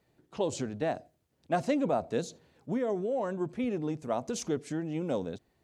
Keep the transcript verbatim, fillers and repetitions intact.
closer to death. Now think about this. We are warned repeatedly throughout the Scripture, and you know this,